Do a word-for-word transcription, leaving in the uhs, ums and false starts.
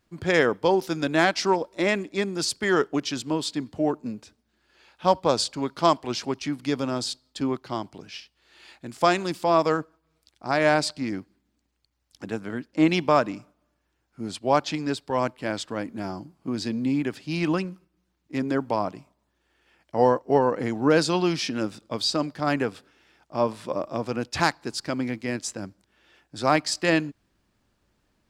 compare, both in the natural and in the spirit, which is most important. Help us to accomplish what you've given us to accomplish. And finally, Father, I ask you, and if there's anybody who is watching this broadcast right now who is in need of healing in their body, or or a resolution of, of some kind of, of, uh, of an attack that's coming against them, as I extend